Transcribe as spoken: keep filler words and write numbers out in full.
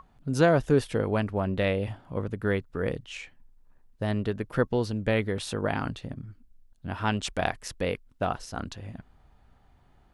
When Zarathustra went one day over the great bridge, then did the cripples and beggars surround him, and a hunchback spake thus unto him.